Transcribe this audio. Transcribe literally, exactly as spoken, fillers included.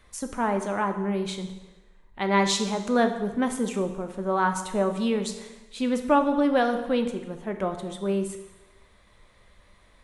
surprise or admiration, and as she had lived with Missus Roper for the last twelve years, she was probably well acquainted with her daughter's ways.